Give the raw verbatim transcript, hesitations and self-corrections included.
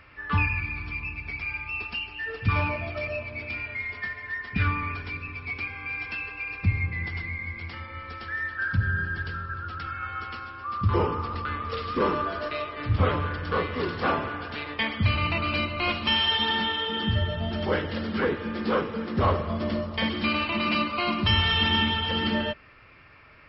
Wait, wait, go, go.